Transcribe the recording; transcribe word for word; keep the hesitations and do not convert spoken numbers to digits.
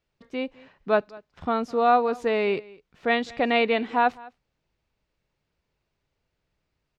but Francois was a French-Canadian half